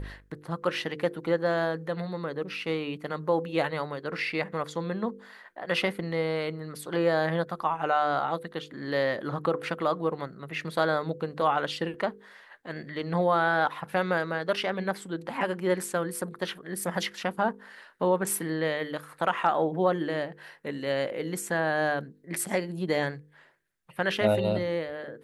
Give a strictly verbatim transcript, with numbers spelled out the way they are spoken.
بتهكر الشركات وكده، ده ده هم ما يقدروش يتنبؤوا بيه يعني، او ما يقدروش يحموا نفسهم منه. انا شايف ان ان المسؤوليه هنا تقع على عاتق ال- الهاكر بشكل اكبر، وما فيش مساءله ممكن تقع على الشركه، لان هو حرفيا ما ما يقدرش يامن نفسه ضد حاجه جديده لسه لسه مكتشف، لسه ما حدش اكتشفها. هو بس ال- اللي اخترعها، او هو اللي اللي لسه لسه حاجه جديده يعني. فانا شايف ان